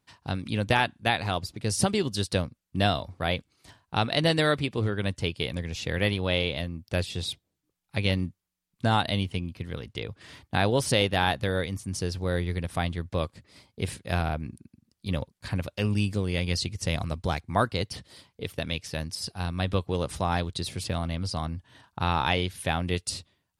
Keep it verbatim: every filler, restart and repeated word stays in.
Um, you know, that that helps because some people just don't know, right? Um, and then there are people who are going to take it and they're going to share it anyway, and that's just, again, not anything you could really do. Now, I will say that there are instances where you're going to find your book, if um, you know, kind of illegally, I guess you could say, on the black market, if that makes sense. Uh, my book, Will It Fly, which is for sale on Amazon, uh, I found it